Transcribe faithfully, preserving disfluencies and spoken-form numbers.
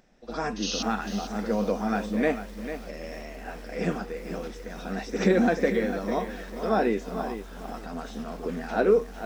おかんちとまあ今先ほどお話ね、えー、なんか絵まで用意して話してくれましたけれども、つまりその魂の奥にある